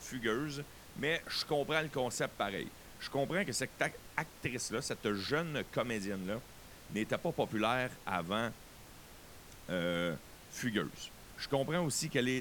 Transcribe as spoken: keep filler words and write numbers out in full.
fugueuse, mais je comprends le concept pareil. Je comprends que cette actrice-là, cette jeune comédienne-là, n'était pas populaire avant euh, Fugueuse. Je comprends aussi qu'elle